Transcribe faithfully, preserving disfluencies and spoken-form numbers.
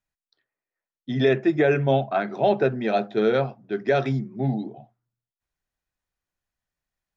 Il est également un grand admirateur de Gary Moore.